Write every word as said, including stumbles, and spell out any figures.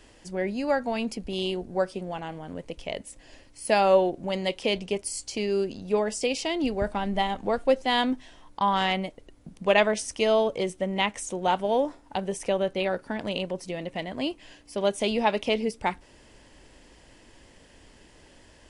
where you are going to be working one-on-one with the kids. So when the kid gets to your station, you work on them, work with them on whatever skill is the next level of the skill that they are currently able to do independently. So let's say you have a kid who's practicing